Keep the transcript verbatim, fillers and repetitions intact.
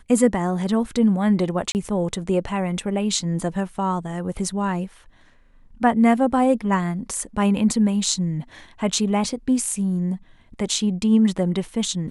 Isabel had often wondered what she thought of the apparent relations of her father with his wife, but never by a glance, by an intimation, had she let it be seen that she deemed them deficient